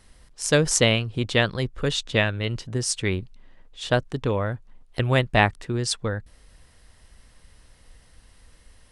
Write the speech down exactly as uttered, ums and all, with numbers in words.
So saying, he gently pushed Jem into the street, shut the door, and went back to his work.